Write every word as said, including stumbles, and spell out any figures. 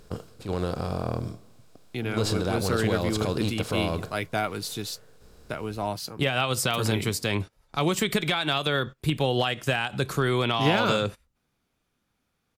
if you want to um, you know, listen to that one as well. It's called Eat the, the Frog. Like that was just, that was awesome. Yeah, that was that was me. interesting. I wish we could have gotten other people like that, the crew and all yeah. the.